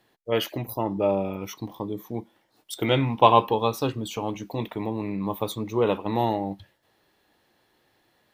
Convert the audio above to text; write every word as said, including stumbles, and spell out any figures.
Ouais, je comprends, bah, je comprends de fou. Parce que même par rapport à ça, je me suis rendu compte que moi, mon- ma façon de jouer, elle a vraiment